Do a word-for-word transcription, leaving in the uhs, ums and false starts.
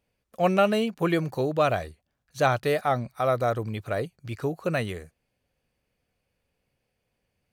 अन्नानै भल्युमखौ बाराय जाहाथे आं आलादा रुमनिफ्राय बिखौ खोनायो।